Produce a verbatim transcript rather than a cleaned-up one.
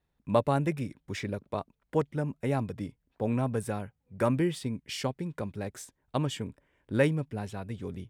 ꯃꯄꯥꯟꯗꯒꯤ ꯄꯨꯁꯤꯜꯂꯛꯄ ꯄꯣꯠꯂꯝ ꯑꯌꯥꯝꯕꯗꯤ ꯄꯥꯎꯅꯥ ꯕꯖꯥꯔ, ꯒꯝꯚꯤꯔ ꯁꯤꯡꯍ ꯁꯣꯄꯤꯡ ꯀꯝꯄ꯭ꯂꯦꯛꯁ ꯑꯃꯁꯨꯡ ꯂꯩꯃ ꯄ꯭ꯂꯥꯖꯥꯗ ꯌꯣꯜꯂꯤ꯫